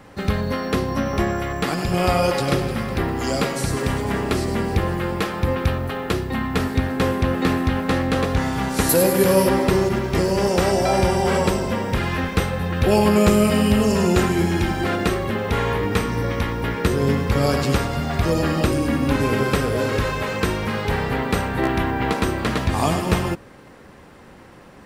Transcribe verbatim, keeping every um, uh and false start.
새벽부터 오는 우리 끝까지 떠는데 안